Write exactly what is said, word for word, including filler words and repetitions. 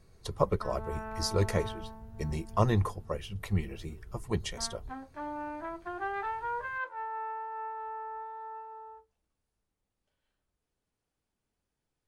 The public library is located in the unincorporated community of Winchester.